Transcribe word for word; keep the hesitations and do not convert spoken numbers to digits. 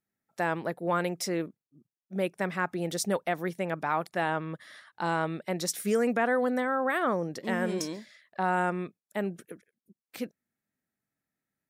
them, like wanting to make them happy and just know everything about them, um, and just feeling better when they're around. Mm-hmm. And um, and